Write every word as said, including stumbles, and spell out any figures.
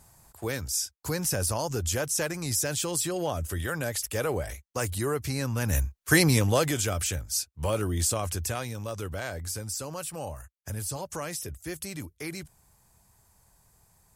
Quince. Quince has all the jet-setting essentials you'll want for your next getaway, like European linen, premium luggage options, buttery soft Italian leather bags, and so much more. And it's all priced at fifty to eighty